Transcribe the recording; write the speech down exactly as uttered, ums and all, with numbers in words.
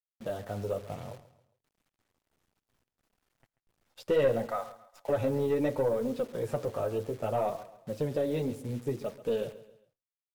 みたいな感じだったのよ。してなんかそこら辺にいる猫にちょっと餌とかあげてたらめちゃめちゃ家に住み着いちゃって、